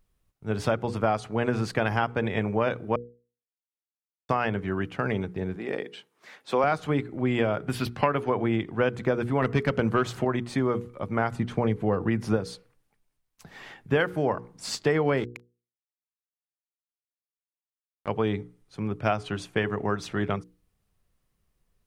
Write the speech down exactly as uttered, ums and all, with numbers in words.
And the disciples have asked, when is this going to happen, and what what sign of your returning at the end of the age? So last week, we uh, this is part of what we read together. If you want to pick up in verse forty-two of, of Matthew twenty-four, it reads this. Therefore, stay awake. Probably some of the pastor's favorite words to read on.